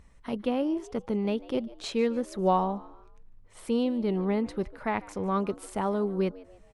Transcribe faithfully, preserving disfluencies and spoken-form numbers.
I gazed at the naked, cheerless wall, seamed and rent with cracks along its sallow width.